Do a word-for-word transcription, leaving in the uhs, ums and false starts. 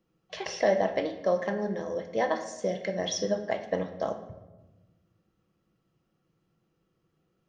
Celloedd arbenigol canlynol wedi addasu ar gyfer swyddogaeth benodol.